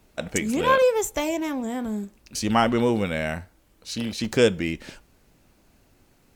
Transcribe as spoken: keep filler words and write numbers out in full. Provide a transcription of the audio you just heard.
at the Pink Slip. You don't even stay in Atlanta. She might be moving there. She she could be.